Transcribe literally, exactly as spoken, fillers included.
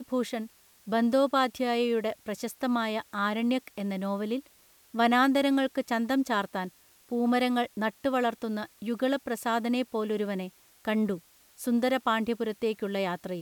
ഭൂഷൺ ബന്ദോപാധ്യായയുടെ പ്രശസ്തമായ ആരണ്യക് എന്ന നോവലിൽ വനാന്തരങ്ങൾക്ക് ചന്തം ചാർത്താൻ പൂമരങ്ങൾ നട്ടുവളർത്തുന്ന യുഗളപ്രസാദനെപ്പോലൊരുവനെ കണ്ടു സുന്ദരപാണ്ഡ്യപുരത്തേക്കുള്ള യാത്രയിൽ